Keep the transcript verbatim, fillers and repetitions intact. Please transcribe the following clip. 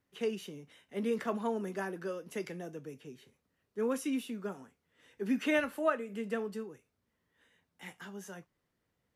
vacation and then come home and got to go and take another vacation. Then what's the issue going? If you can't afford it, then don't do it. And I was like,